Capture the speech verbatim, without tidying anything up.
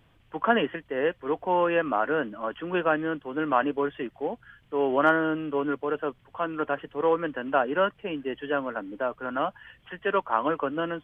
북한에 있을 때 브로커의 말은 어, 중국에 가면 돈을 많이 벌 수 있고 또 원하는 돈을 벌어서 북한으로 다시 돌아오면 된다 이렇게 이제 주장을 합니다. 그러나 실제로 강을 건너는